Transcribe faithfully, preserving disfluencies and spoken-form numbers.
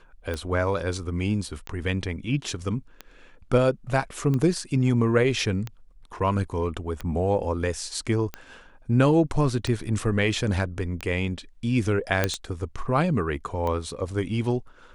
as well as the means of preventing each of them, but that from this enumeration, chronicled with more or less skill, no positive information had been gained either as to the primary cause of the evil